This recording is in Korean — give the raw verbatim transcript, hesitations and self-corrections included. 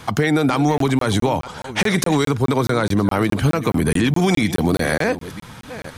앞에 있는 나무만 보지 마시고 헬기 타고 위에서 본다고 생각하시면 마음이 좀 편할 겁니다. 일부분이기 때문에.